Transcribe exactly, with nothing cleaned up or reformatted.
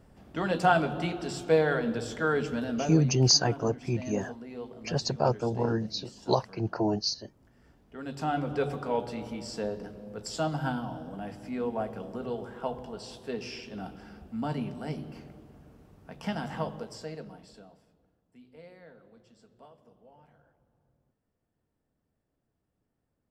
During a time of deep despair and discouragement, and huge encyclopedia, just about the words of luck and coincidence. During a time of difficulty, he said, but somehow when I feel like a little helpless fish in a muddy lake, I cannot help but say to myself, the air which is above the water